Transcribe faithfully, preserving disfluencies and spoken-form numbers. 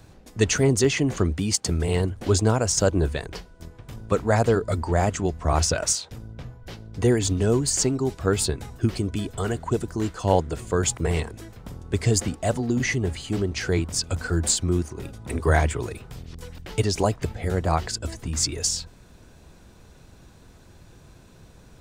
The transition from beast to man was not a sudden event, but rather a gradual process. There is no single person who can be unequivocally called the first man, because the evolution of human traits occurred smoothly and gradually. It is like the paradox of Theseus.